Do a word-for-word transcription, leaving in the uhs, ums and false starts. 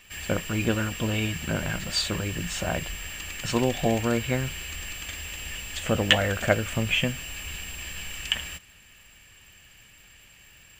It's a regular blade, and then it has a serrated side. This little hole right here is for the wire cutter function.